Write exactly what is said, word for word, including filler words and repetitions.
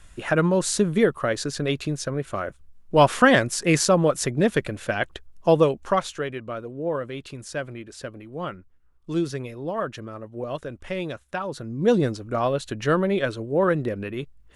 had a most severe crisis in eighteen seventy-five. While France, a somewhat significant fact, although prostrated by the War of eighteen seventy to seventy-one, losing a large amount of wealth and paying a thousand millions of dollars to Germany as a war indemnity,